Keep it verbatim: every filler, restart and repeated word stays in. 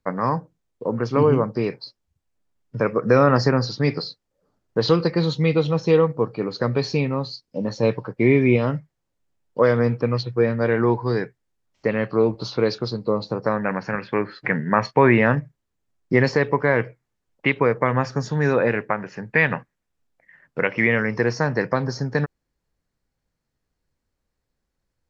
¿o no? Hombres lobo y Ujú. vampiros. ¿De de dónde nacieron sus mitos? Resulta que esos mitos nacieron porque los campesinos, en esa época que vivían, obviamente no se podían dar el lujo de tener productos frescos, entonces trataban de almacenar los productos que más podían. Y en esa época el tipo de pan más consumido era el pan de centeno. Pero aquí viene lo interesante, el pan de centeno